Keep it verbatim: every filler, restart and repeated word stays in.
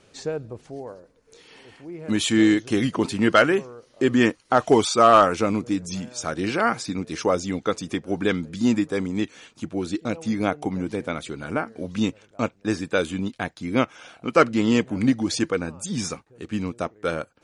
Monsieur Kerry continue à parler. Eh bien, à cause ça, j'en ai dit ça déjà, si nous t'ai choisi une quantité de problèmes bien déterminés qui posaient entre Iran et la communauté internationale là, ou bien entre les États-Unis et Iran, nous t'avons gagné pour négocier pendant dix ans. Et puis nous t'avons